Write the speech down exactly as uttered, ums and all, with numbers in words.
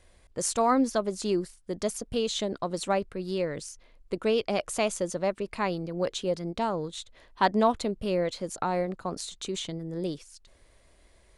The storms of his youth, the dissipation of his riper years, the great excesses of every kind in which he had indulged, had not impaired his iron constitution in the least.